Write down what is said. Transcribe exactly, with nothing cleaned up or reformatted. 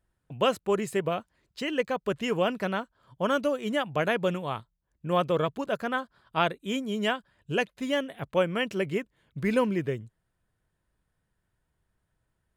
ᱵᱟᱥ ᱯᱚᱨᱤᱥᱮᱵᱟ ᱪᱮᱫ ᱞᱮᱠᱟ ᱯᱟᱹᱛᱭᱟᱹᱣᱟᱱ ᱠᱟᱱᱟ ᱚᱱᱟ ᱫᱚ ᱤᱧᱟᱹᱜ ᱵᱟᱰᱟᱭ ᱵᱟᱹᱱᱩᱜᱼᱟ ᱾ ᱱᱚᱶᱟ ᱫᱚ ᱨᱟᱹᱯᱩᱫ ᱟᱠᱟᱱᱟ ᱟᱨ ᱤᱧ ᱤᱧᱟᱹᱜ ᱞᱟᱹᱠᱛᱤᱭᱟᱱ ᱮᱯᱚᱭᱮᱱᱴᱢᱮᱱᱴ ᱞᱟᱹᱜᱤᱫ ᱵᱤᱞᱚᱢ ᱞᱤᱫᱟᱹᱧ ᱾